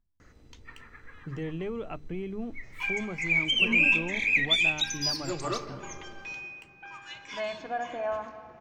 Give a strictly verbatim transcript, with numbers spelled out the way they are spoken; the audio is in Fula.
nder lewru aprilu fuu masihanko'en ɗo waɗa lamar Pasta.